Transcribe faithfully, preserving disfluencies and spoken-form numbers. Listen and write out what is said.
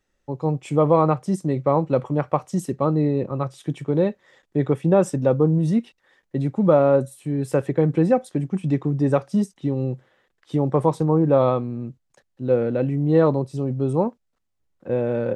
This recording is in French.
Quand tu vas voir un artiste, mais que par exemple la première partie, c'est pas un, des- un artiste que tu connais, mais qu'au final c'est de la bonne musique, et du coup bah tu- ça fait quand même plaisir parce que du coup tu découvres des artistes qui ont qui ont pas forcément eu la, la, la lumière dont ils ont eu besoin. Euh,